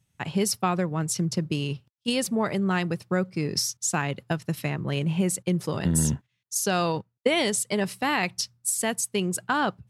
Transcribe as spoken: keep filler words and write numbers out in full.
that his father wants him to be. He is more in line with Roku's side of the family and his influence. Mm. So this, in effect, sets things up